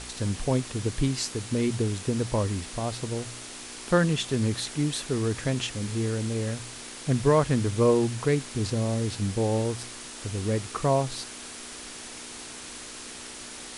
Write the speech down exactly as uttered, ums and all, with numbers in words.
and point to the peace that made those dinner parties possible, furnished an excuse for retrenchment here and there, and brought into vogue great bazaars and balls for the Red Cross